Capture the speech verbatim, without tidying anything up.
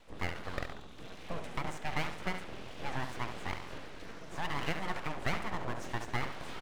Gut, alles gereicht hat, ihr sollt zwei sein. So, dann haben wir noch ein weiterer Wunsch verstanden.